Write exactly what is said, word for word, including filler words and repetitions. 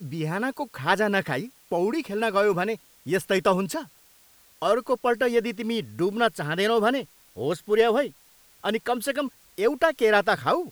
बिहानको खाजा नखाई पौडी खेल्न गयौ भने यस्तै त हुन्छ। अर्कोपल्ट यदि तिमी डुब्न चाहँदैनौ भने होस पुऱ्याऊ है अनि कमसेकम एउटा केरा त खाऊ।